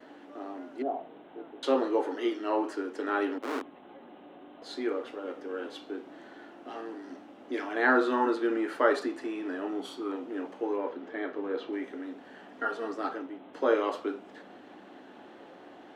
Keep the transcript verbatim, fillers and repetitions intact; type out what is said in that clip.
Um, yeah, suddenly go from eight and oh to, to not even Seahawks right up their ass. But, um, you know, and Arizona's going to be a feisty team. They almost, uh, you know, pulled it off in Tampa last week. I mean, Arizona's not going to be playoffs, but